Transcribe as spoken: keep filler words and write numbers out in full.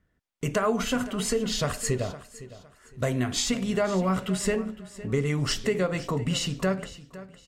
Eta ausartu zen sartzera, baina segidan ohartu zen bere ustegabeko bisitak